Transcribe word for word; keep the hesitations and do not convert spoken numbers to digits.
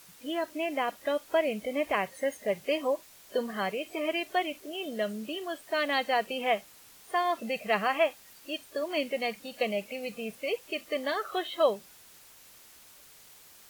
भी अपने लैपटॉप पर इंटरनेट एक्सेस करते हो, तुम्हारे चेहरे पर इतनी लंबी मुस्कान आ जाती है। साफ दिख रहा है कि तुम इंटरनेट की कनेक्टिविटी से कितना खुश हो।